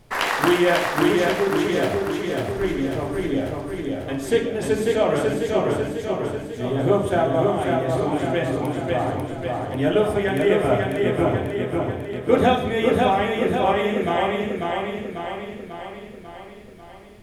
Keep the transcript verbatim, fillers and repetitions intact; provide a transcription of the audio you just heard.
We are, we are, we are, we are, we are, we are, we are, and sickness and sorrow, and sorrow, and sorrow, and your hopes are behind, your soul is rest, soul is rest, and your love for your neighbor, your neighbor, your neighbor. Good health may you find, good health may you find,